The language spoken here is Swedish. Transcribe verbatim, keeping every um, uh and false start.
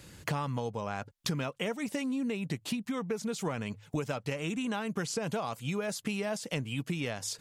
Com mobile app to mail everything you need to keep your business running with up to eighty-nine percent off U S P S and U P S.